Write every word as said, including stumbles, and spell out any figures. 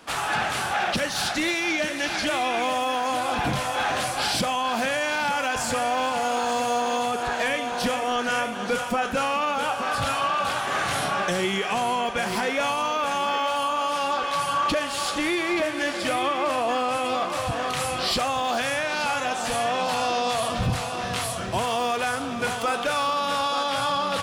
کشتی نجات شاه عرصات، ای جانم به فدات ای آب حیات، کشتی نجات شاه عرصات، عالم به فدات